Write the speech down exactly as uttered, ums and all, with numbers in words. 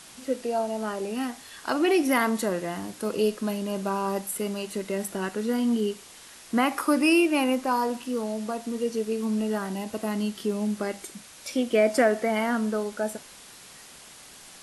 छुट्टियाँ होने वाली हैं। अब मेरे एग्ज़ाम चल रहे हैं तो एक महीने बाद से मेरी छुट्टियाँ स्टार्ट हो जाएंगी। मैं खुद ही नैनीताल की हूँ बट मुझे जब भी घूमने जाना है, पता नहीं क्यों, बट ठीक है चलते हैं हम लोगों का सब